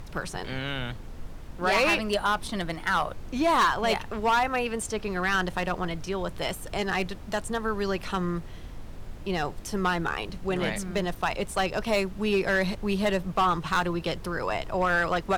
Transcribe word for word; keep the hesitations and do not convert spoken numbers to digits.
person. Mm. Right? Yeah, having the option of an out. Yeah, like, yeah. why am I even sticking around if I don't want to deal with this? And I d- that's never really come, you know, to my mind when right. it's mm-hmm. been a fight. It's like, okay, we are we hit a bump. How do we get through it? Or, like, what